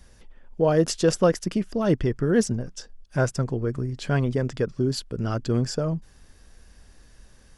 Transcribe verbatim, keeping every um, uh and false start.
"Why, it just like sticky flypaper, isn't it?" asked Uncle Wiggily, trying again to get loose, but not doing so.